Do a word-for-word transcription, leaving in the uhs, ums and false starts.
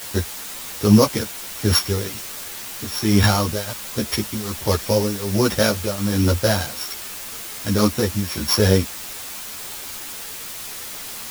to, to look at history to see how that particular portfolio would have done in the past. I don't think you should say